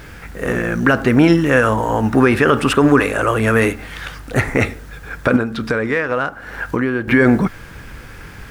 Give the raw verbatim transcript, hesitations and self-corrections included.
Euh, Blatt et Mille, euh, on pouvait y faire tout ce qu'on voulait. Alors il y avait, pendant toute la guerre, là, au lieu de tuer un